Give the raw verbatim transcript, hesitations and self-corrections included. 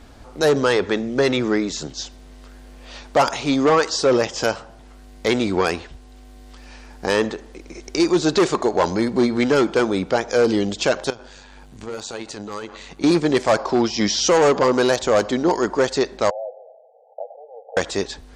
There may have been many reasons, but he writes the letter anyway. And it was a difficult one. We, we, we know, don't we, back earlier in the chapter, verse eight and nine, even if I caused you sorrow by my letter, I do not regret it, though I regret it.